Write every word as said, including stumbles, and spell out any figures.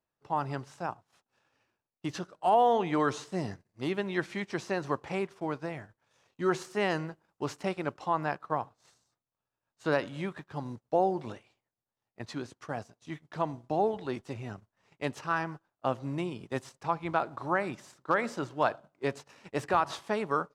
upon himself. He took all your sin. Even your future sins were paid for there. Your sin was taken upon that cross so that you could come boldly into his presence. You could come boldly to him in time of need. It's talking about grace. Grace is what? It's, it's God's favor